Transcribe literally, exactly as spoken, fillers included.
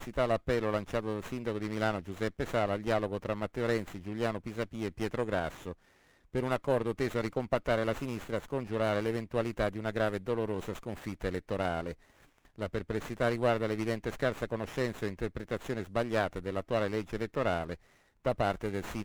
l'appello lanciato dal sindaco di Milano Giuseppe Sala al dialogo tra Matteo Renzi, Giuliano Pisapia e Pietro Grasso per un accordo teso a ricompattare la sinistra e a scongiurare l'eventualità di una grave e dolorosa sconfitta elettorale. La perplessità riguarda l'evidente scarsa conoscenza e interpretazione sbagliata dell'attuale legge elettorale da parte del